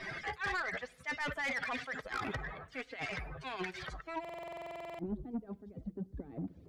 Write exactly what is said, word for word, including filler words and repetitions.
Remember, just step outside your comfort zone. Touche. Mm. And don't forget to subscribe.